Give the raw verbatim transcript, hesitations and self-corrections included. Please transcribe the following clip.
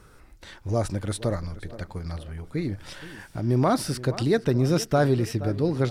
власник ресторану під такою назвою у Києві. А мімасы с котлета не заставили себя долго